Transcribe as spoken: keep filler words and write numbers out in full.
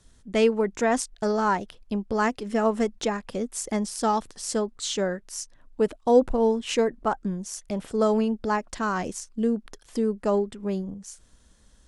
They were dressed alike in black velvet jackets and soft silk shirts, with opal shirt buttons and flowing black ties looped through gold rings.